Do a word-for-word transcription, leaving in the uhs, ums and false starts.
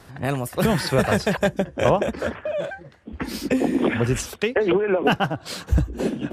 انا المصري شنو السويقات هو بغيتي تصفقي؟